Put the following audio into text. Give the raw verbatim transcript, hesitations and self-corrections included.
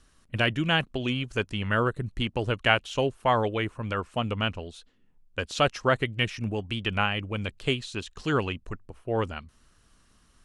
And I do not believe that the American people have got so far away from their fundamentals that such recognition will be denied when the case is clearly put before them.